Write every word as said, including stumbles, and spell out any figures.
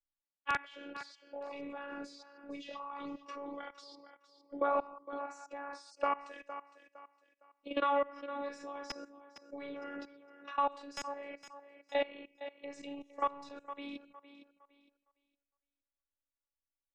Actions, events, which are in progress. Well, started in our previous lesson, we learned how to say A is in front of B.